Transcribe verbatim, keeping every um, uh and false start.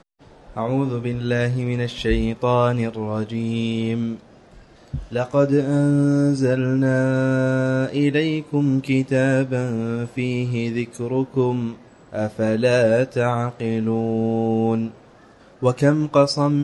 أعوذ بالله من الشيطان الرجيم لقد أنزلنا إليكم كتابا فيه ذكركم أفلا تعقلون وكم قصم